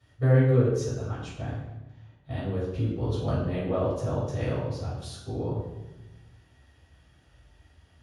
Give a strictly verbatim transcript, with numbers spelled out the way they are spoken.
"Very good," said the hunchback, and with pupils one may well tell tales out of school.